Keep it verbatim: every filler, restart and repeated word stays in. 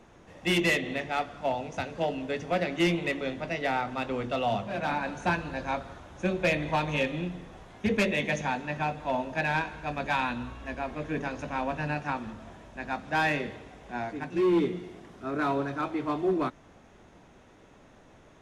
ดีเด่นนะครับของสังคมโดยเฉพาะอย่างยิ่งในเมืองพัทยามาโดยตลอดเวลาอันสั้นนะครับซึ่งเป็นความเห็นที่เป็นเอกฉันท์นะครับของคณะกรรมการนะครับก็คือทางสภาวัฒนธรรมนะครับได้คัดที่เรานะครับมีความมุ่งหวัง